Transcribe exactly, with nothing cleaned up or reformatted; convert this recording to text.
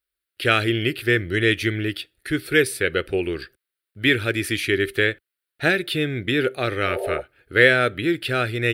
Kâhinlik ve müneccimlik küfre sebep olur. Bir hadis-i şerifte, her kim bir arrafa veya bir kâhine